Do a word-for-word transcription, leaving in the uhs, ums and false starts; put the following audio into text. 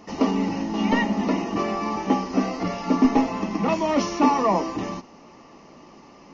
No more sorrow.